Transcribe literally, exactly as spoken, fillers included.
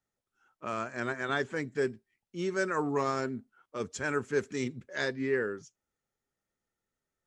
Uh, and, and I think that even a run of ten or fifteen bad years